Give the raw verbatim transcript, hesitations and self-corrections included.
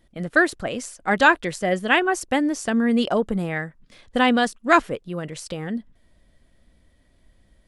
In the first place, our doctor says that I must spend the summer in the open air, that I must rough it, you understand.